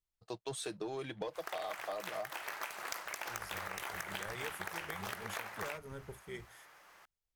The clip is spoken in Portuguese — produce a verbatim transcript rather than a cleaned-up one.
o torcedor, ele bota pra, pra dar. Exato. E aí eu fico bem, bem chateado, né? Porque